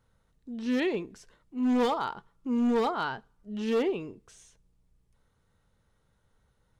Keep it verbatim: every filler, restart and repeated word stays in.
Jinx, moi, moi, Jinx.